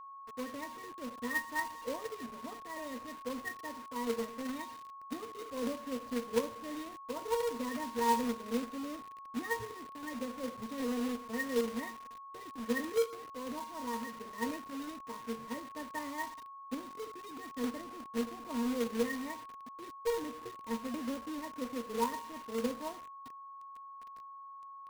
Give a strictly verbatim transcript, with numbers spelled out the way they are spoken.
Potassium के साथ साथ और भी बहुत सारे ऐसे पोषक तत्व पाए जाते हैं जो कि पौधों की अच्छी ग्रोथ के लिए, पौधों में ज़्यादा फ्लावरिंग देने के लिए, या फिर इस समय जैसे भीषण गर्मी पड़ रही है तो इस गर्मी से पौधों को राहत दिलाने के लिए काफ़ी हेल्प करता है। दूसरी चीज़, जो संतरे के खेतों को हमने लिया है इससे मिट्टी एसिडिक होती है क्योंकि गुलाब के पौधों को